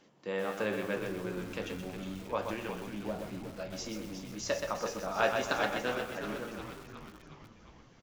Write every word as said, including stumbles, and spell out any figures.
Then after that we went to catch a movie. Wow, during the movie, what we like you see, we, we sat a couple of seats. Ah, this time I didn't, I didn't